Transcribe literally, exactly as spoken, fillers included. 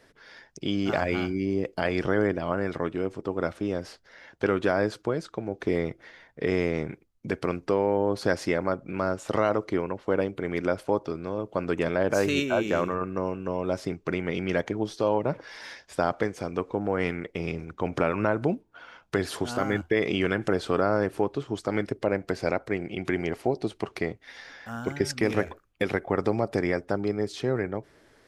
y Ajá. ahí, ahí revelaban el rollo de fotografías, pero ya después como que eh, de pronto se hacía más, más raro que uno fuera a imprimir las fotos, ¿no? Cuando ya en la era digital ya uno Sí. no, no las imprime. Y mira que justo ahora estaba pensando como en, en comprar un álbum. Pues Ah, justamente, y una impresora de fotos justamente para empezar a prim- imprimir fotos, porque, porque es ah, que el, mira. recu- el recuerdo material también es chévere, ¿no?